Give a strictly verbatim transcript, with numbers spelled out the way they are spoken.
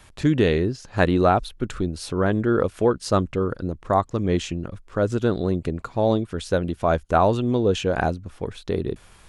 Two days had elapsed between the surrender of Fort Sumter and the proclamation of President Lincoln calling for seventy-five thousand militia as before stated.